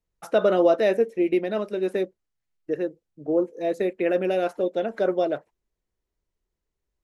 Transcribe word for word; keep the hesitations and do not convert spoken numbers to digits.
रास्ता बना हुआ था ऐसे थ्री डी में ना, मतलब जैसे जैसे गोल ऐसे टेढ़ा मेढ़ा रास्ता होता है ना, कर्व वाला,